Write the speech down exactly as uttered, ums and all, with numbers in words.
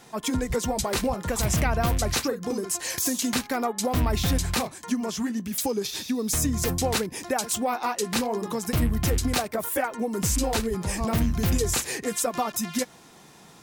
Out you niggas one by one, cause I scat out like straight bullets. Thinking you cannot run my shit, huh, you must really be foolish. You M Cs are boring, that's why I ignore them, cause they irritate me like a fat woman snoring. Now me be this, it's about to get